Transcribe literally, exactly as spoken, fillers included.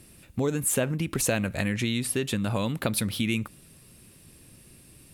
More than seventy percent of energy usage in the home comes from heating.